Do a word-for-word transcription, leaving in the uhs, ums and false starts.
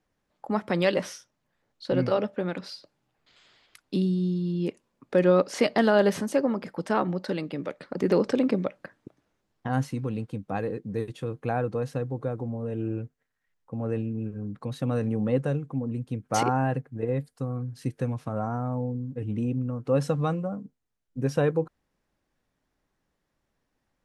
como españoles, sobre Mm, todo los primeros. Y, pero sí, en la adolescencia como que escuchaba mucho Linkin Park. ¿A ti te gusta Linkin Park? Ah, sí, por Linkin Park. eh, De hecho, claro, toda esa época como del, como del, ¿cómo se llama? Del New Metal, como Linkin Sí. Park, Deftones, System of a Down, Slipknot, todas esas bandas de esa época